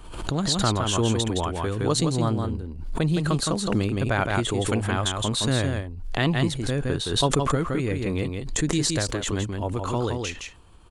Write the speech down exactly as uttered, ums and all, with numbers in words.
The last time I saw Mister Whitefield was in London, when he consulted me about his orphan house concern and his purpose of appropriating it to the establishment of a college.